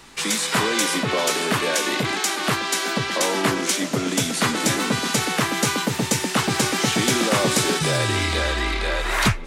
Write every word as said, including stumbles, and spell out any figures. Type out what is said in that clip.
She's crazy about her daddy. Oh, she believes in him. She loves her daddy, daddy, daddy.